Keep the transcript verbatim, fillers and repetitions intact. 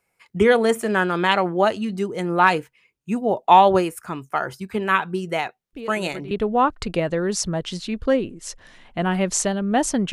Dear listener, no matter what you do in life, you will always come first. You cannot be that friend. Be at liberty to walk together as much as you please, and I have sent a messenger